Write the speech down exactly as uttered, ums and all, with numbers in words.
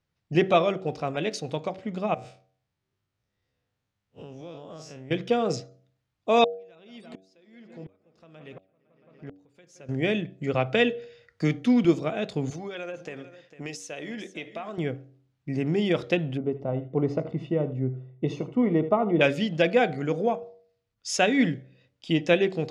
Les paroles contre Amalek sont encore plus graves. On voit dans Samuel quinze. Or, il arrive que Saül combat contre Amalek. Le prophète Samuel lui rappelle que tout devra être voué à l'anathème, mais Saül épargne les meilleures têtes de bétail pour les sacrifier à Dieu. Et surtout, il épargne la vie d'Agag, le roi. Saül, qui est allé contre